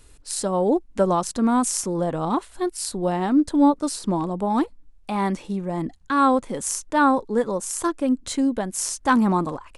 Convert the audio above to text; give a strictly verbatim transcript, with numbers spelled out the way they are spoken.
So the Elastomers slid off and swam toward the smaller boy, and he ran out his stout little sucking tube and stung him on the leg.